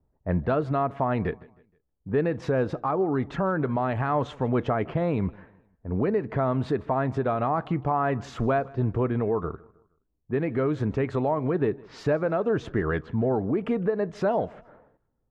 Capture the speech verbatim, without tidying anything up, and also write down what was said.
and does not find it. Then it says, I will return to my house from which I came, and when it comes, it finds it unoccupied, swept, and put in order. Then it goes and takes along with it seven other spirits more wicked than itself,